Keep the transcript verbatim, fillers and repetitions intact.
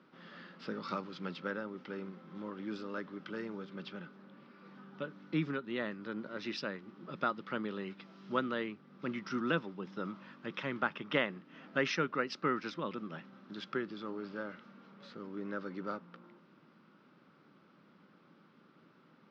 Second half was much better. We played more using like we play was much better. But even at the end, and as you say about the Premier League, when they when you drew level with them, they came back again. They showed great spirit as well, didn't they? The spirit is always there, so we never give up.